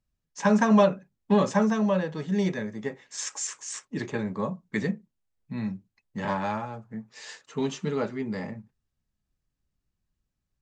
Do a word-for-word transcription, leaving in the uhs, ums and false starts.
상상만, 어, 상상만 해도 힐링이 되는 거. 이게 슥슥슥 이렇게 하는 거. 그지? 음. 야, 그 좋은 취미를 가지고 있네.